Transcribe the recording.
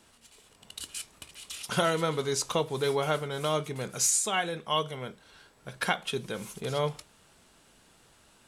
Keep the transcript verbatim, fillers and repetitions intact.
I remember this couple, they were having an argument, a silent argument. I captured them, you know.